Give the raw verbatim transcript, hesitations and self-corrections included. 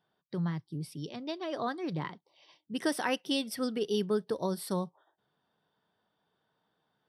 to Matthew C. And then I honor that because our kids will be able to also